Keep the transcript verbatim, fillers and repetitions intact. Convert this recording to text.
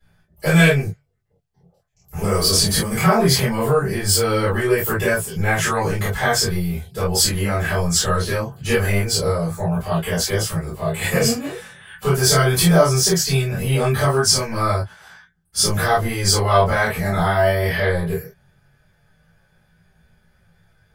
And then what I was listening to when the Conleys came over is uh, Relay for Death, Natural Incapacity double C D on Helen Scarsdale. Jim Haynes, uh, former podcast guest, friend of the podcast, mm-hmm. put this out in two thousand sixteen. He uncovered some uh, some copies a while back, and I had